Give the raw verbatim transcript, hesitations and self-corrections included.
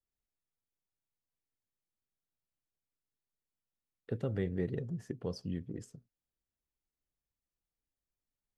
Eu também veria desse ponto de vista.